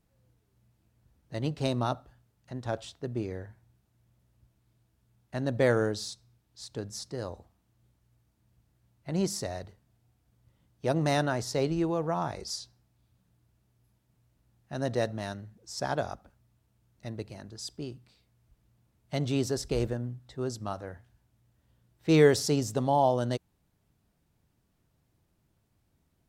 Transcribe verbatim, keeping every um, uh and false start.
Then he came up and touched the bier, and the bearers stood still. And he said, "Young man, I say to you, arise." And the dead man sat up and began to speak. And Jesus gave him to his mother. Fear seized them all, and they